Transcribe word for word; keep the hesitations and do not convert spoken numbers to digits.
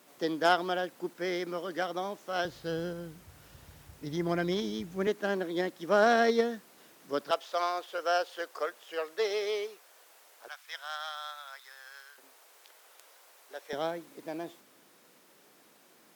Tendard malade coupé me regarde en face. Il dit, mon ami, vous n'êtes un rien qui vaille. Votre absence va se coller sur le dé à la ferraille. La ferraille est un instrument.